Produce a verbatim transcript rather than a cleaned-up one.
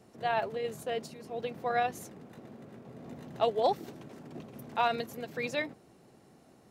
that Liz said she was holding for us. A wolf. Um, it's in the freezer.